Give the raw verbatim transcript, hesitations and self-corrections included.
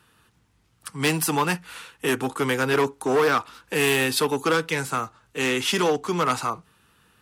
メンツもね、えー、僕、メガネロック、大家、えー、小国楽健さん、えー、ヒロ奥村さん、